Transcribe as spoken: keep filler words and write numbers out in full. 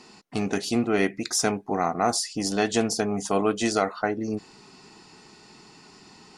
In the Hindu epics and Puranas, his legends and mythologies are highly